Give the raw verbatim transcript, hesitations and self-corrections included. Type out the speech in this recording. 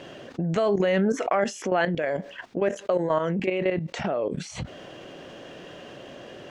The limbs are slender with elongated toes.